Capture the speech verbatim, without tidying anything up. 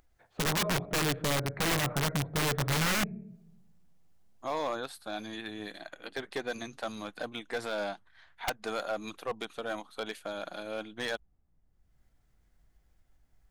صبغات مختلفة، تتكلم عن حاجات مختلفة، فاهمني؟ اه يا اسطى يعني، غير كده ان انت لما تقابل كذا حد بقى متربي بطريقة مختلفة، آه، البيئة